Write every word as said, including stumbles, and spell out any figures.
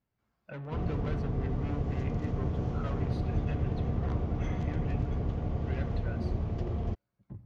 I wonder whether we will be able to harvest energy from fusion reactors.